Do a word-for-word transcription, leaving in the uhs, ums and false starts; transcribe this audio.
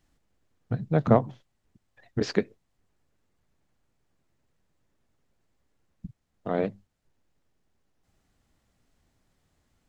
Ouais, d'accord. Est-ce que... Ouais.